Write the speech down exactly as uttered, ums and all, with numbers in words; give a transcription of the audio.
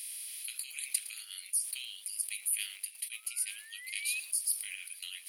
According to Burns, gold has been found in twenty-seven locations spread over nine